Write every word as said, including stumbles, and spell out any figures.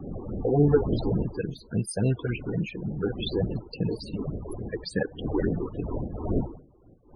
All representatives and senators mentioned represented Tennessee, except where noted.